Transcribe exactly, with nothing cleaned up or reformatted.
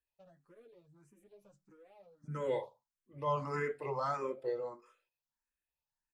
Caracoles, no sé si los has probado. Son... No, no lo he probado, pero